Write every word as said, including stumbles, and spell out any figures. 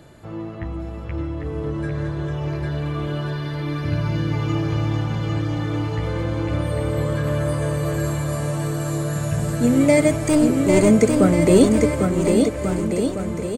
இல்லறத்தில் இருந்து கொண்டே கொண்டே கொண்டே கொண்டே